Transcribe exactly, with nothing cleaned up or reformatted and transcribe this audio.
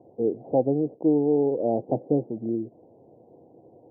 for primary school uh success would be